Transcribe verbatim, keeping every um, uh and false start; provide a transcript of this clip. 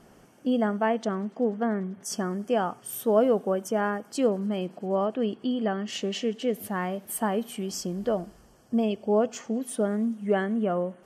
伊朗外长顾问强调，所有国家就美国对伊朗实施制裁采取行动。美国储存原油